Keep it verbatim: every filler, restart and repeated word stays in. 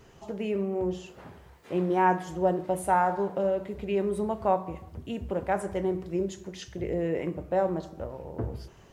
Pedimos, em meados do ano passado, uh, que queríamos uma cópia. E, por acaso, até nem pedimos por, uh, em papel, mas... Uh,